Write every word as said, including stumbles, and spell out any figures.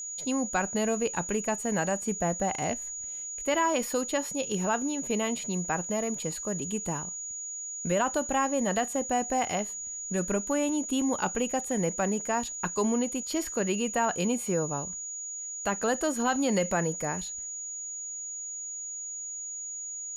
finančnímu partnerovi aplikace Nadaci P P F, která je současně i hlavním finančním partnerem Česko Digital. Byla to právě Nadace P P F, kdo propojení týmu aplikace Nepanikař a komunity Česko Digital inicioval. Tak letos hlavně Nepanikař